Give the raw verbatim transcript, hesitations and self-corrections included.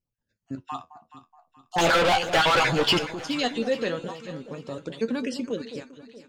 Ahora, ahora es muchísimo. Sí me ayudé, pero no te mi cuenta. Pero yo creo que sí podría.